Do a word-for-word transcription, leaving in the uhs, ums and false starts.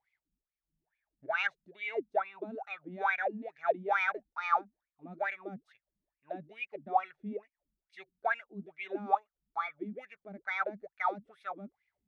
राष्ट्रीय चंबल अभयारण्य घड़ियाल एवं मगरमच्छ, नदीक डॉल्फिन, चिक्कन ऊदबिलाव आ विविध प्रकारक काँच सभक